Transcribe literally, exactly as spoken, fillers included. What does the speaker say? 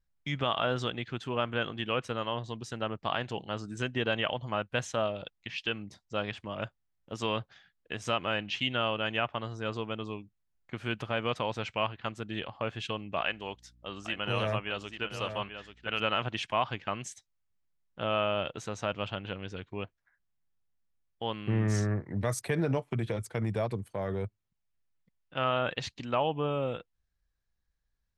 überall so in die Kultur reinblenden und die Leute dann auch noch so ein bisschen damit beeindrucken. Also die sind dir dann ja auch nochmal besser gestimmt, sage ich mal. Also ich sag mal, in China oder in Japan ist es ja so, wenn du so gefühlt drei Wörter aus der Sprache kannst, sind die häufig schon beeindruckt. Also sieht man ja auch Ja, mal wieder so Clips davon. Wenn du dann einfach die Sprache kannst, äh, ist das halt wahrscheinlich irgendwie sehr cool. Und Hm, was käme denn noch für dich als Kandidat in Frage? äh, ich glaube,